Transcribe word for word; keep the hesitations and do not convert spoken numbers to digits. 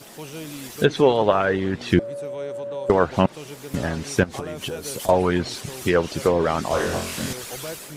This will allow you to your home and simply just always be able to go around all your homes.